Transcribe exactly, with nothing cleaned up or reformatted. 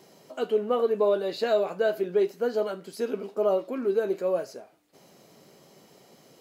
المغرب والعشاء وحدها في البيت تجهر أم تسر بالقراءة، كل ذلك واسع.